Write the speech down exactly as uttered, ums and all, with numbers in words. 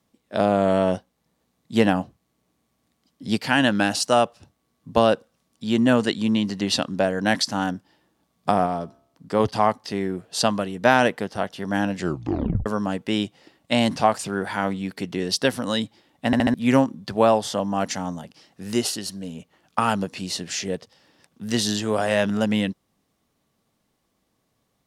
uh, you know, you kind of messed up, but you know that you need to do something better next time. Uh, go talk to somebody about it. Go talk to your manager, whatever it might be, and talk through how you could do this differently. And then you don't dwell so much on like, this is me. I'm a piece of shit. This is who I am. Let me in.